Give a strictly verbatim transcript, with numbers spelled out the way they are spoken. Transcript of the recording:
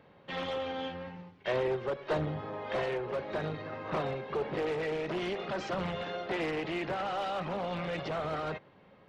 ऐ वतन ऐ वतन हमको तेरी कसम, तेरी राहों में जान